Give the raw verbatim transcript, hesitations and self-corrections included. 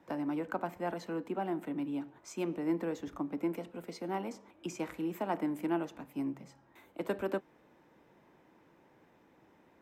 de mayor capacidad resolutiva a la enfermería, siempre dentro de sus competencias profesionales, y se agiliza la atención a los pacientes. Estos protocolos